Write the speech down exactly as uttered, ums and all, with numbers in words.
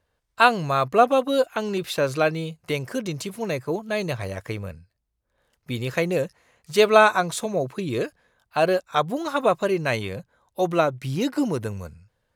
आं माब्लाबाबो आंनि फिसाज्लानि देंखो दिन्थिफुंनायखौ नायनो हायाखैमोन, बिनिखायनो जेब्ला आं समाव फैयो आरो आबुं हाबाफारि नायो अब्ला बियो गोमोदोंमोन।